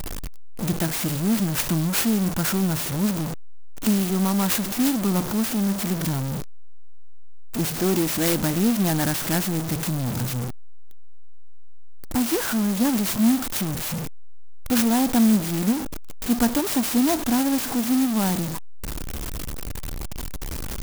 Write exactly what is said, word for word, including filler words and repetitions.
Да так серьезно, что муж ее не пошел на службу, и ее мамаша в дверь была послана телеграмму. Историю своей болезни она рассказывает таким образом. Поехала я в лесную к тете. Пожила я там неделю, и потом со всеми отправилась к кузине Варе.